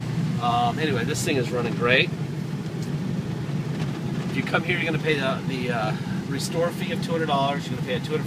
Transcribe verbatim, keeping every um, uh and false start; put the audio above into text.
Um, anyway, this thing is running great. If you come here, you're going to pay the, the uh, restore fee of two hundred dollars. You're going to pay a two hundred